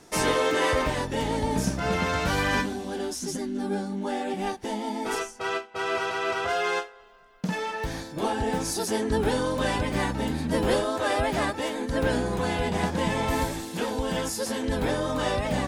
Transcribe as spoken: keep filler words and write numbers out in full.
So that it happens. No one else is in the room where it happens. What else was in the room where it happened? The room where it happened. The room where it happened. No one else was in the room where it happened.